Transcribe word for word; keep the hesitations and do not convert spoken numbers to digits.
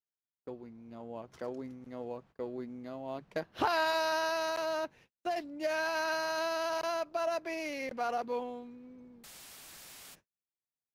Going a waka, wing a waka, wing a waka. Ha! Senya! Bada bee, bada boom.